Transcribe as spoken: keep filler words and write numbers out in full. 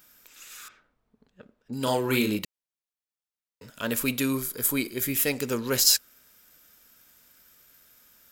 not really doing. And if we do, if we if we think of the risk